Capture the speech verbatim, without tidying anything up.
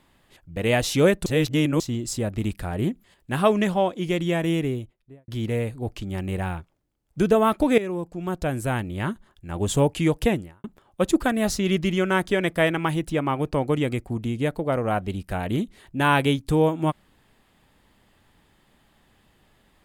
mbere ya cioetwo ino cia thirikari, na hau niho igeria rĩrĩ rĩagire gũkinyanĩra. Thutha wa kũgĩrwo kuma Tanzania na gũcokio Kenya, Ochuka nĩ acirithirio na akĩoneka ena mahĩtia ma gũtongoria gĩkundi gĩa kũgarũra thirikari na agĩitwo